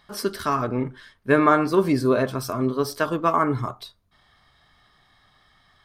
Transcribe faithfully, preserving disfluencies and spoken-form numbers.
zu tragen, wenn man sowieso etwas anderes darüber anhat.